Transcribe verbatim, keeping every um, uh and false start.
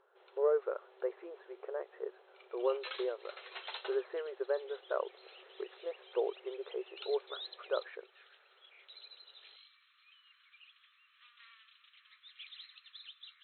Moreover, they seem to be connected, the one to the other, with a series of endless belts, which Smith thought indicated automatic production.